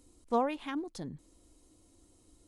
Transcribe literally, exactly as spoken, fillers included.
Laurie Hamilton.